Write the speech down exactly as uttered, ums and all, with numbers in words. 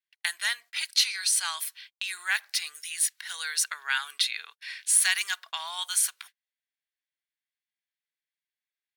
And then picture yourself erecting these pillars around you, setting up all the support